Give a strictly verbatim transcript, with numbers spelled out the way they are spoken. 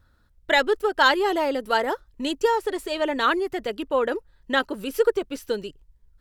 ప్రభుత్వ కార్యాలయాల ద్వారా నిత్యావసర సేవల నాణ్యత తగ్గిపోవడం నాకు విసుగు తెప్పిస్తుంది.